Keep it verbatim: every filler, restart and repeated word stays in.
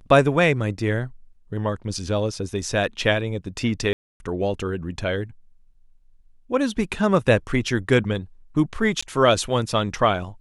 "By the way, my dear," remarked Missus Ellis as they sat chatting at the tea table after Walter had retired, "what has become of that preacher Goodman, who preached for us once on trial?"